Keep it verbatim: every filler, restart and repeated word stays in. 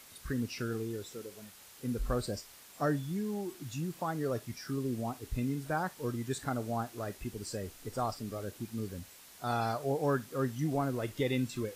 prematurely or sort of when it's in the process. Are you, do you find you're like, you truly want opinions back, or do you just kind of want like people to say, it's awesome, brother, keep moving? Uh, or, or, or you want to like get into it